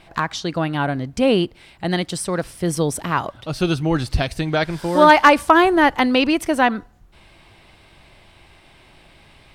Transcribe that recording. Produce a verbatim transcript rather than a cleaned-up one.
actually going out on a date, and then it just sort of fizzles out. Oh, so there's more just texting back and forth? Well, I, I find that, and maybe it's because I'm